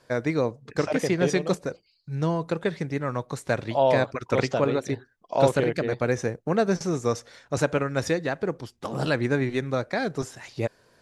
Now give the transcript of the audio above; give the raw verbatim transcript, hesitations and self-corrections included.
Digo, creo que sí nació en Costa Rica. No, creo que argentino no, Costa Rica, oh, Puerto Costa Rico, Rica. algo así. Costa okay, Rica okay. me parece. Una de esas dos. O sea, pero nació allá, pero pues toda la vida viviendo acá. Entonces, ya